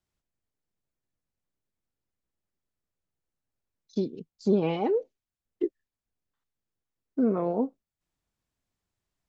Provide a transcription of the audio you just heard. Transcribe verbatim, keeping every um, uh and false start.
¿Qui- ¿Quién? No.